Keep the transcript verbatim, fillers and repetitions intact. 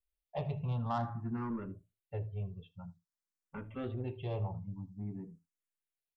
Everything in life is an omen, says the Englishman, and closing the journal he was reading.